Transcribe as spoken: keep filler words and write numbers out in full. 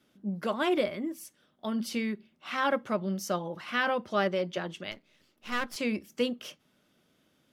guidance onto how to problem solve, how to apply their judgment, how to think